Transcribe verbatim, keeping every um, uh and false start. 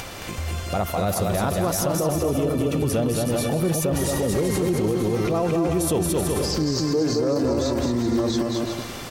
Para falar sobre a atuação da ouvidoria nos últimos anos, nós conversamos com o ex-ouvidor Cláudio de Souza. Esses dois anos que nós